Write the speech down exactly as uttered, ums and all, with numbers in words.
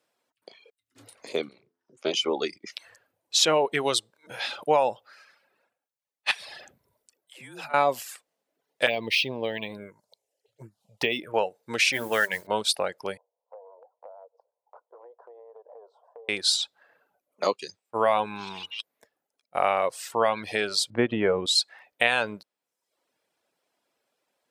him visually. So it was, well, you have a machine learning data, well, machine learning most likely. Face. Okay. From, uh, from his videos, and